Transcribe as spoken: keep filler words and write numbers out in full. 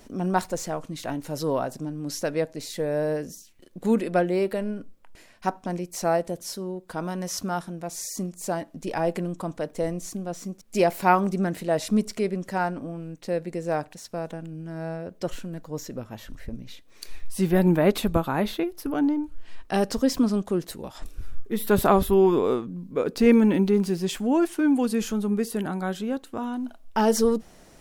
man macht das ja auch nicht einfach so. Also man muss da wirklich äh, gut überlegen, hat man die Zeit dazu, kann man es machen, was sind die eigenen Kompetenzen, was sind die Erfahrungen, die man vielleicht mitgeben kann. Und äh, wie gesagt, das war dann äh, doch schon eine große Überraschung für mich. Sie werden welche Bereiche jetzt übernehmen? Äh, Tourismus und Kultur. Ist das auch so äh, Themen, in denen Sie sich wohlfühlen, wo Sie schon so ein bisschen engagiert waren? Also